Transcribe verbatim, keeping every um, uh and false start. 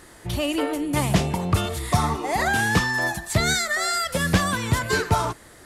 Can't even name.